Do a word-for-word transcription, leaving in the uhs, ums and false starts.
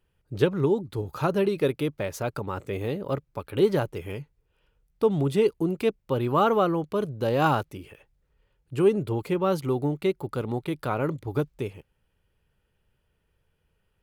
जब लोग धोखाधड़ी करके पैसा कमाते हैं और पकड़े जाते हैं तो मुझे उनके परिवार वालों पर दया आती है, जो इन धोखेबाज लोगों के कुकर्मों के कारण भुगतते हैं।